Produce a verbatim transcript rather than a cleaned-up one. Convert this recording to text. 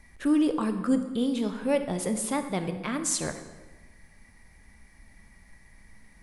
Truly our good angel heard us and sent them in answer.